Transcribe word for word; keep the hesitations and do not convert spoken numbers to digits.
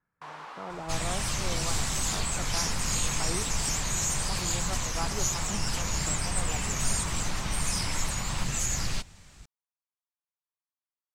Pero la verdad es que, bueno, sabes que acá en el país estamos viviendo hace varios años una situación en la que